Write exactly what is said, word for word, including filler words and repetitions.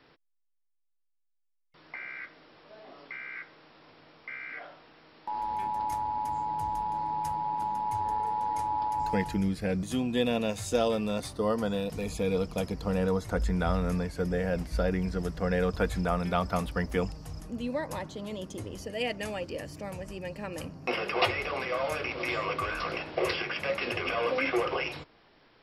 twenty-two News had zoomed in on a cell in the storm, and it, they said it looked like a tornado was touching down, and they said they had sightings of a tornado touching down in downtown Springfield. You weren't watching any T V, so they had no idea a storm was even coming. The tornado may already be on the ground. It's expected to develop shortly.